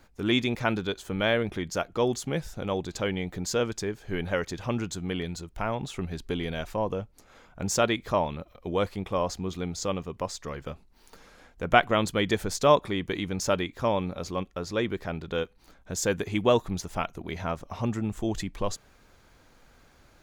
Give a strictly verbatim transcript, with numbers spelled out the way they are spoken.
The leading candidates for mayor include Zac Goldsmith, an old Etonian Conservative who inherited hundreds of millions of pounds from his billionaire father, and Sadiq Khan, a working-class Muslim son of a bus driver. Their backgrounds may differ starkly, but even Sadiq Khan, as, as Labour candidate, has said that he welcomes the fact that we have one hundred forty plus